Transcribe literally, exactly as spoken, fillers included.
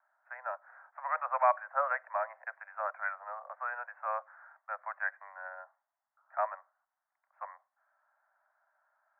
senere. Så begyndte der så bare at blive taget rigtig mange, efter de så havde tradet sig ned. Og så ender de så med at få Jackson øh, Carman, som